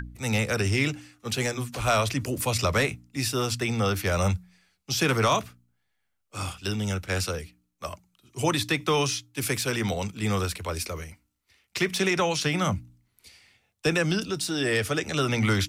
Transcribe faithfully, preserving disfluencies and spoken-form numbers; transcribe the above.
af og det hele. Nu tænker jeg, nu har jeg også lige brug for at slappe af. Lige sidde og stene noget i fjerneren. Nu sætter vi det op. Åh, ledningerne passer ikke. Nå, hurtig stikdås, det fik så lige i morgen. Lige nu, der skal bare lige slappe af. Klip til et år senere. Den der midlertidige forlængerledning løsning